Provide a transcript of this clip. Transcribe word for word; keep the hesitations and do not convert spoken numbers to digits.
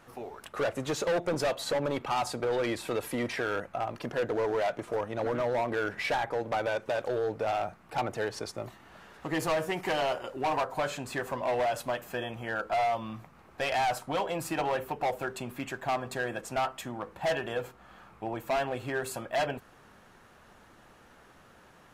forward. Correct. It just opens up so many possibilities for the future um, compared to where we're at before. You know, we're no longer shackled by that, that old uh, commentary system. Okay, so I think uh, one of our questions here from O S might fit in here. Um, they asked, will N C double A Football thirteen feature commentary that's not too repetitive? Will we finally hear some ebb and